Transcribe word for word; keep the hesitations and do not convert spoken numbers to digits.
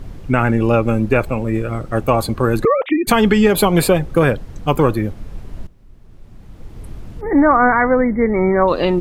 nine eleven, definitely our, our thoughts and prayers. Tanya B, you have something to say? Go ahead. I'll throw it to you. No, I really didn't, you know, and